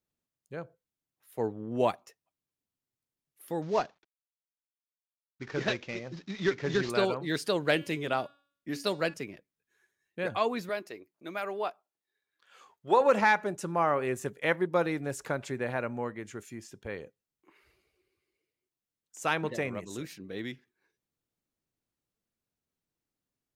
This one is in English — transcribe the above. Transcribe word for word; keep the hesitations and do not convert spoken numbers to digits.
Yeah. For what? For what? Because they can. You're, because you're you still let them. You're still renting it out. You're still renting it. Yeah. You're always renting, no matter what. What would happen tomorrow is if everybody in this country that had a mortgage refused to pay it. Simultaneously. Yeah, revolution, baby.